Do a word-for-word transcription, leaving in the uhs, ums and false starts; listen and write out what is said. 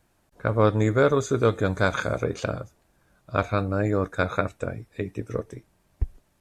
Cafodd nifer o swyddogion carchar eu lladd a rhannau o'r carchardai eu difrodi.